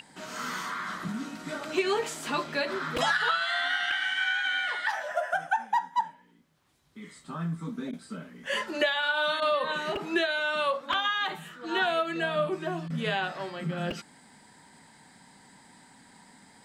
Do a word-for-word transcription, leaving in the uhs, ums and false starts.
He looks so good. It's time for Bake Say. No! No! No! Ah! No, no, no. Yeah, oh my gosh.